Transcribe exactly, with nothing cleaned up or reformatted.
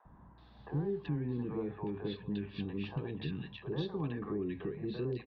There is an universal definition of intelligence, but everyone agrees that the ability